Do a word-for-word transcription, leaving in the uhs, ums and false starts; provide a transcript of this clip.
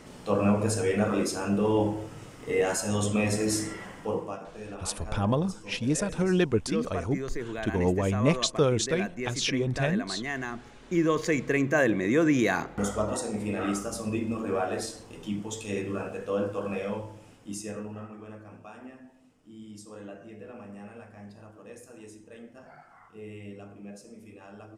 torneo que se viene realizando eh, hace dos meses. As for Pamela, she is at her liberty, I hope, to go away next Thursday, as she intends. Y doce y treinta del mediodía. Los cuatro semifinalistas son dignos rivales, equipos que durante todo el torneo hicieron una muy buena campaña, y sobre las diez de la mañana en la cancha de la Floresta, diez y treinta, eh, la primera semifinal la